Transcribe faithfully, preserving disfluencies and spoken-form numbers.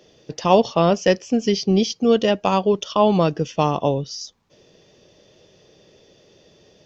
Taucher setzen sich nicht nur der Barotrauma-Gefahr aus.